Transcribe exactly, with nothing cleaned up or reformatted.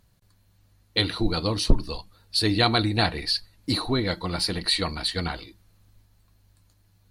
El jugador zurdo se llama Linares y juega con la selección nacional.